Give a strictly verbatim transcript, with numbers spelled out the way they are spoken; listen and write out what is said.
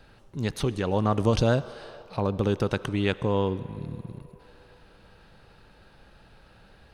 něco dělo na dvoře, ale byly to takový jako